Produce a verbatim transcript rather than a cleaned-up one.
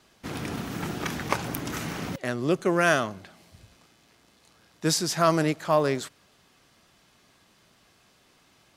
And look around. This is how many colleagues